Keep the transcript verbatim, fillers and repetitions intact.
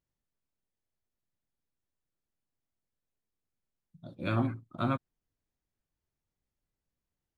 يا عم انا